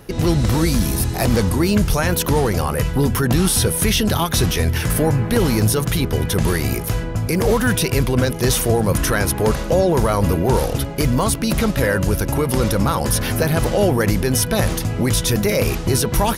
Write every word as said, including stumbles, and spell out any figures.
It will breathe, and the green plants growing on it will produce sufficient oxygen for billions of people to breathe. In order to implement this form of transport all around the world, it must be compared with equivalent amounts that have already been spent, which today is approximately